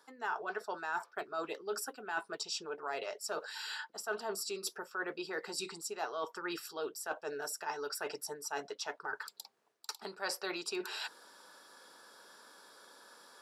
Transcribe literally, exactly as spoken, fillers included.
In that wonderful math print mode, it looks like a mathematician would write it. So sometimes students prefer to be here because you can see that little three floats up in the sky. Looks like it's inside the check mark. And press thirty-two.